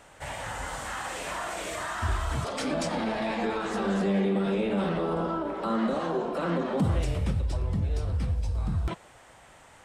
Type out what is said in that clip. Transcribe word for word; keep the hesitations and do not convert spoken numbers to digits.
Ando buscando mujeres.